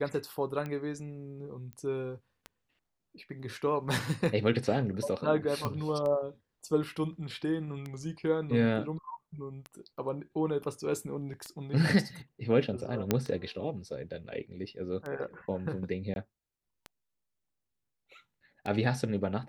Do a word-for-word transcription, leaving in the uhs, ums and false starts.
ganze Zeit vor dran gewesen und äh, ich bin gestorben. Ich wollte sagen, du bist auch... einfach nur zwölf Stunden stehen und Musik hören und ja. rumlaufen, und, aber ohne etwas zu essen und nichts. Und nichts. Ich wollte schon sagen, du musst ja gestorben sein dann eigentlich, also ja. vom, vom Ding her. Aber wie hast du denn über Nacht